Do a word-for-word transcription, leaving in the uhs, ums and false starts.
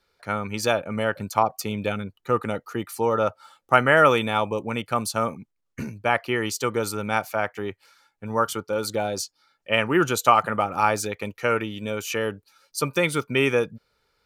home. He's at American Top Team down in Coconut Creek, Florida, primarily now. But when he comes home back here, he still goes to the Mat Factory and works with those guys. And we were just talking about Isaac, and Cody, you know, shared some things with me that